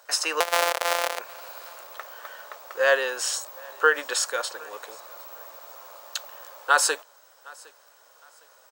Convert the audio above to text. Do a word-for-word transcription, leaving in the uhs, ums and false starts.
That is pretty disgusting looking. Not so.